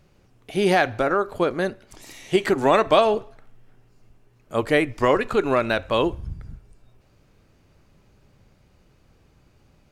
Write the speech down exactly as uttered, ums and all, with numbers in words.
He had better equipment. He could run a boat. Okay, Brody couldn't run that boat.